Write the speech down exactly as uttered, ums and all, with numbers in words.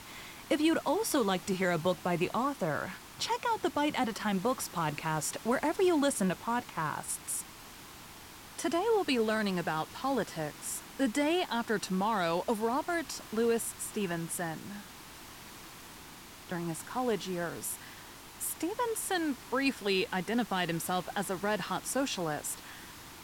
If you'd also like to hear a book by the author, check out the Bite at a Time Books podcast wherever you listen to podcasts. Today we'll be learning about Politics, The Day After Tomorrow of Robert Louis Stevenson. During his college years, Stevenson briefly identified himself as a red-hot socialist,